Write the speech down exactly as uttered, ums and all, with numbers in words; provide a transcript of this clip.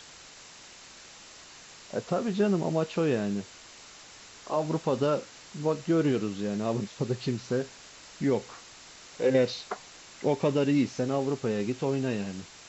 E tabii canım, amaç o yani. Avrupa'da bak görüyoruz yani, Avrupa'da kimse yok. Eğer o kadar iyiysen Avrupa'ya git oyna yani.